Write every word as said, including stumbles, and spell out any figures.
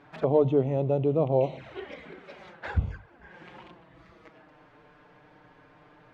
to hold your hand under the hole.